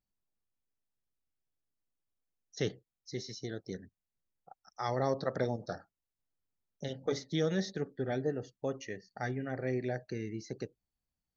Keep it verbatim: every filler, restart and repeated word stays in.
Sí, sí, sí, sí lo tiene. Ahora otra pregunta. En cuestión estructural de los coches, hay una regla que dice que